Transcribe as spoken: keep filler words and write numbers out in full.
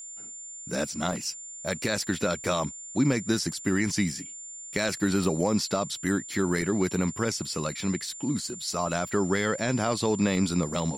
That's nice. At Caskers dot com, we make this experience easy. Caskers is a one-stop spirit curator with an impressive selection of exclusive, sought-after, rare, and household names in the realm of